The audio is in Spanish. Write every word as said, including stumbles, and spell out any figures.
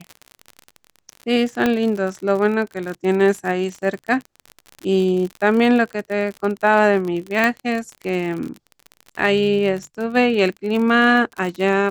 Sí, son lindos. Lo bueno que lo tienes ahí cerca. Y también lo que te contaba de mi viaje es que mm, ahí estuve y el clima allá